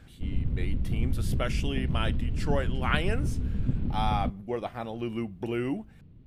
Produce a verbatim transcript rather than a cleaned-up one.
He made teams, especially my Detroit Lions, uh, were the Honolulu Blue.